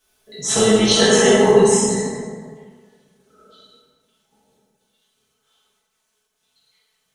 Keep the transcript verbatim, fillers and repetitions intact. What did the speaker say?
それできたら最高ですね。